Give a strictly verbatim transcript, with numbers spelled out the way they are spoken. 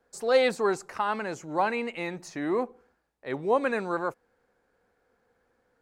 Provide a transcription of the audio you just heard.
Slaves were as common as running into a woman in river.